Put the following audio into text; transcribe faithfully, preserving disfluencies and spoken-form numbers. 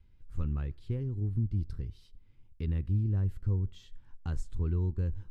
von Malkiel Ruven-Dietrich, Energie-Life-Coach, Astrologe